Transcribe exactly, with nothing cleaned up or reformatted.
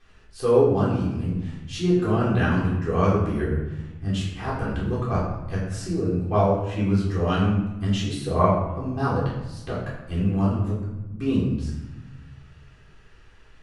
So one evening she had gone down to draw the beard, and she happened to look up at the ceiling while she was drawing, and she saw a mallet stuck in one of the beams.